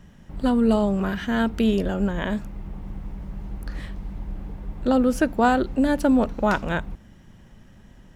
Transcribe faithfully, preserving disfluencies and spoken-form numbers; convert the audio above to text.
เราลองมาห้าปีแล้วนะเรารู้สึกว่าน่าจะหมดหวังอะ